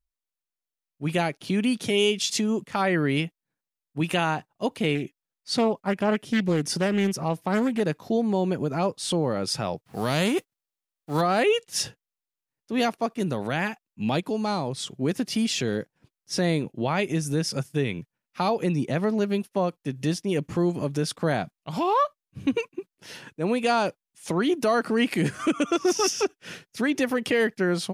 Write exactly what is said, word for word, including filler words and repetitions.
We got Q D K H two Kyrie. We got, okay, so I got a Keyblade, so that means I'll finally get a cool moment without Sora's help, right? Right? So we got fucking the rat, Michael Mouse, with a t-shirt saying, why is this a thing? How in the ever-living fuck did Disney approve of this crap? Huh? Then we got three Dark Rikus. Three different characters